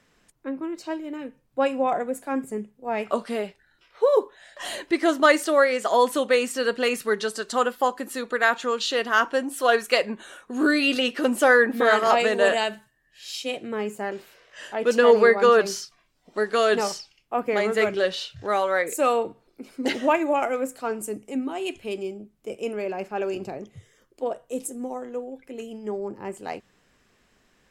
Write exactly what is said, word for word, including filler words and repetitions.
I'm going to tell you now. Whitewater, Wisconsin. Why? Okay. Whew. Because my story is also based in a place where just a ton of fucking supernatural shit happens, so I was getting really concerned for Man, a hot I minute. I would have shit myself. I but no, we're good. Thing. We're good. No. Okay, Mine's we're good. English. We're all right. So, Whitewater, Wisconsin, in my opinion, the in real life Halloween town, but it's more locally known as like